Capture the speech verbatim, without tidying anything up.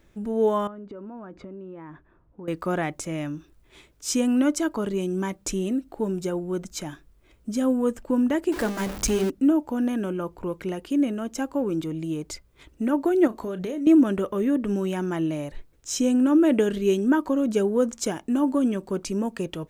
Buonjo mowacho niya, we kora tem. Chieng' nochako rieny matin kuom jawuodh cha. Jawuoth kuom dakika matin nokoneno lokruok lakini nochako winjo liet. Nogonyo kode ni mondo oyud muya maler. Chieng' nomedo rieny makoro jawuodh cha nogonyo koti moketo